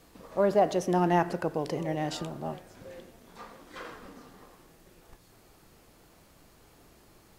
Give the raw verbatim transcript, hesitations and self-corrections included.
Or is that just non-applicable to international law?